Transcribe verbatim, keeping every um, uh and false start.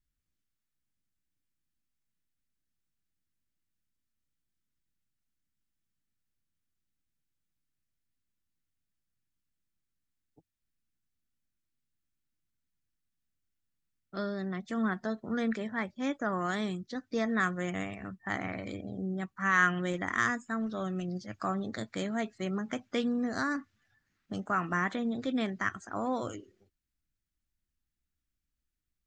Ừ, nói chung là tôi cũng lên kế hoạch hết rồi. Trước tiên là về phải nhập hàng về đã, xong rồi mình sẽ có những cái kế hoạch về marketing nữa. Mình quảng bá trên những cái nền tảng xã hội.